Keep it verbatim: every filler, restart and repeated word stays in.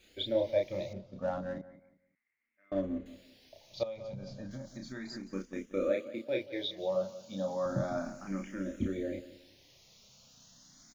There's no effect when it hits the ground or anything. Um, so like I said, it's, it's very simplistic, but like if you play Gears of War, you know, or uh, Unreal Tournament three or anything,